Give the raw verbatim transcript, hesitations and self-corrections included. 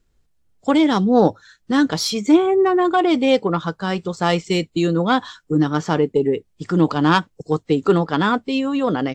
これらも、なんか自然な流れで、この破壊と再生っていうのが促されてる、いくのかな、起こっていくのかなっていうようなね、